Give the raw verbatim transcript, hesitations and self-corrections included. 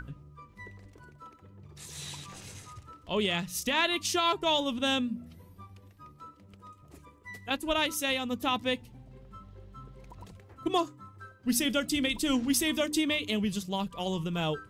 Oh yeah, Static Shock all of them. That's what I say on the topic. Come on. We saved our teammate too. We saved our teammate and we just locked all of them out.